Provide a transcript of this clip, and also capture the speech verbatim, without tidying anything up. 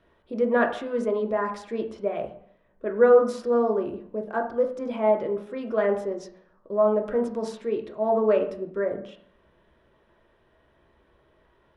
He did not choose any back street today, but rode slowly, with uplifted head and free glances, along the principal street all the way to the bridge.